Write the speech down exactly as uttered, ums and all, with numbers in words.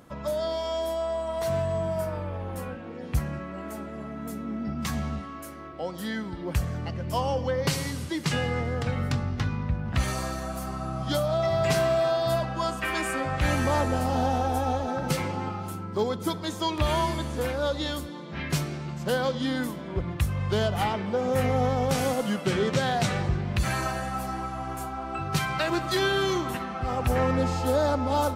On you, I can always depend. You're what's missing in my life. Though it took me so long to tell you, tell you that I love you, baby. And with you, I wanna share my